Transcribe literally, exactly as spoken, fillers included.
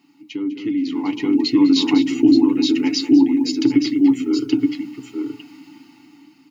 Joe Kelly's right Joe was not a straightforward, not a straightforward audience typically preferred. Typically preferred.